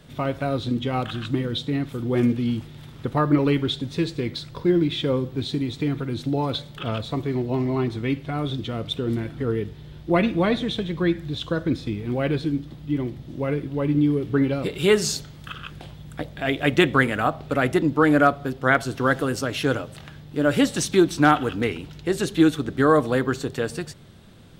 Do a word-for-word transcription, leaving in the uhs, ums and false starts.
five thousand jobs as mayor of Stamford when the Department of Labor statistics clearly show the city of Stamford has lost uh, something along the lines of eight thousand jobs during that period. Why, do you, why is there such a great discrepancy, and why doesn't, you know, why, why didn't you bring it up? His, I, I, I did bring it up, but I didn't bring it up as, perhaps as directly as I should have. You know, his dispute's not with me. His dispute's with the Bureau of Labor Statistics.